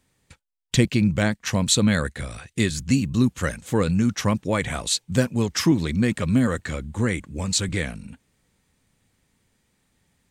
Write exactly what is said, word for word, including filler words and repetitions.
Taking back Trump's America is the blueprint for a new Trump White House that will truly make America great once again.